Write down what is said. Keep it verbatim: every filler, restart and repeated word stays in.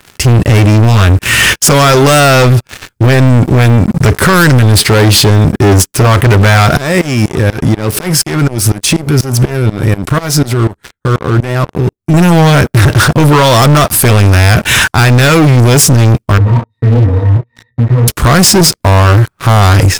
nineteen eighty-one. So I love when when the current administration is talking about, hey, uh, you know, Thanksgiving was the cheapest it's been, and, and prices are, are, are down. You know what? Overall, I'm not feeling that. I know you listening are not feeling that because prices are high.